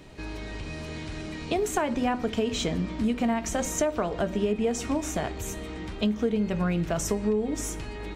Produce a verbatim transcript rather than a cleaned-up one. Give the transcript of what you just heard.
Inside the application, you can access several of the A B S rule sets, including the Marine Vessel Rules,